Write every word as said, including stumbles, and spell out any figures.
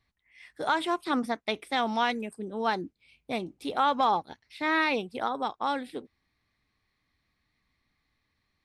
คืออ้อชอบทำสเต็กแซลมอนเนี่ยคุณอ้วนอย่างที่อ้อบอกอ่ะใช่อย่างที่อ้อบอกอ้อรู้สึก